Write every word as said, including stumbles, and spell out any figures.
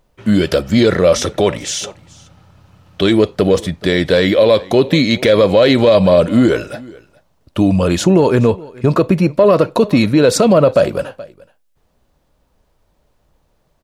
Yötä vieraassa kodissa. Toivottavasti teitä ei ala koti-ikävä vaivaamaan yöllä, tuumaili Suloeno, jonka piti palata kotiin vielä samana päivänä.